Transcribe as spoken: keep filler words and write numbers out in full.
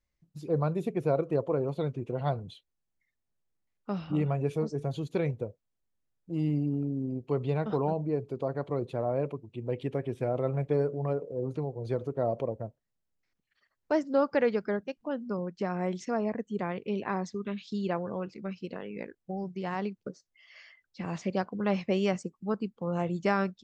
El man dice que se va a retirar por ahí a los treinta y tres años. Y el Ajá. man ya está, está en sus treinta. Y pues viene a Ajá. Colombia, entonces tengo que aprovechar a ver, porque quién va y quita que sea realmente uno, el último concierto que haga por acá. Pues no, pero yo creo que cuando ya él se vaya a retirar, él hace una gira, una última gira a nivel mundial y pues ya sería como la despedida, así como tipo Daddy Yankee.